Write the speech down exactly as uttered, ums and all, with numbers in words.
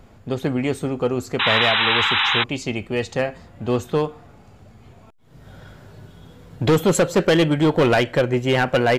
दोस्तों वीडियो शुरू करूँ उसके पहले आप लोगों से एक छोटी सी रिक्वेस्ट है दोस्तों दोस्तों सबसे पहले वीडियो को लाइक कर दीजिए। यहाँ पर लाइक